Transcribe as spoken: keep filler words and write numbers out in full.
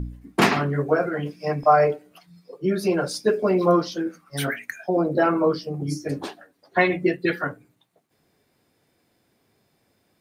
on your weathering, and by using a stippling motion and a pulling down motion, you can kind of get different